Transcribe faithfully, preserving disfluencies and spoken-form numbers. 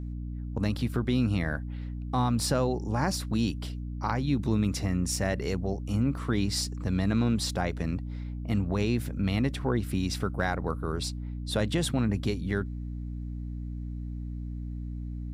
Well, thank you for being here. Um, so last week, I U Bloomington said it will increase the minimum stipend and waive mandatory fees for grad workers. So I just wanted to get your